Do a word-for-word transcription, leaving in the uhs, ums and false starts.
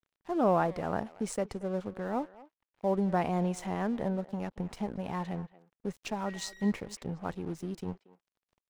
"Hello, Idella," he said to the little girl, holding by Annie's hand and looking up intently at him, with childish interest in what he was eating.